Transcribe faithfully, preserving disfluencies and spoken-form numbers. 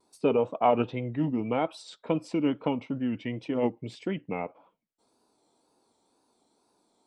Instead of auditing Google Maps, consider contributing to OpenStreetMap.